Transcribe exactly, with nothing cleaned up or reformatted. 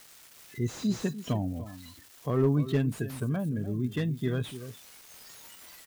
et six septembre. Pas le week-end cette semaine, mais le week-end qui va suivre.